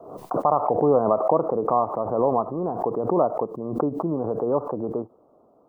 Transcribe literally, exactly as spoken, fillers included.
paraku kujunevad korterikaaslase loomad minekud ja tulekud ning kõik inimesed ei oskagi teist